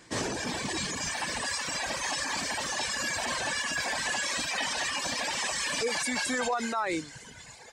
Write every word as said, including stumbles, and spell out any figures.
eight two two one nine.